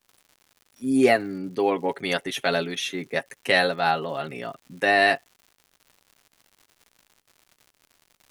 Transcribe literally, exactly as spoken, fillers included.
ilyen dolgok miatt is felelősséget kell vállalnia, de